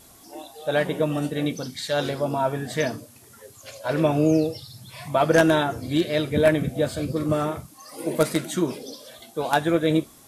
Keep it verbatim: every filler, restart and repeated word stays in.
તલાટી કમ મંત્રીની પરીક્ષા લેવામાં આવેલ છે। હાલમાં હું બાબરાના વી એલ ગેલાણી વિદ્યા સંકુલમાં ઉપસ્થિત છું। તો આજરોજ અહીં